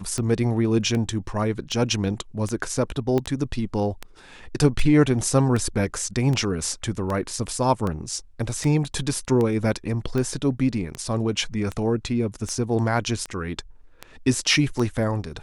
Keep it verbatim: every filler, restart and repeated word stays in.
submitting religion to private judgment was acceptable to the people, it appeared in some respects dangerous to the rights of sovereigns, and seemed to destroy that implicit obedience on which the authority of the civil magistrate is chiefly founded.